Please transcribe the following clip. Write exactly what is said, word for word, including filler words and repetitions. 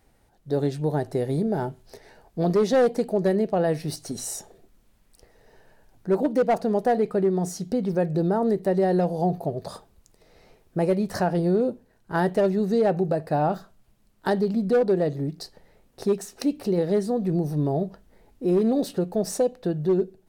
de Richebourg Intérim ont déjà été condamnés par la justice. Le groupe départemental École émancipée du Val-de-Marne est allé à leur rencontre. Magali Trarieux a interviewé Aboubacar, un des leaders de la lutte, qui explique les raisons du mouvement et énonce le concept de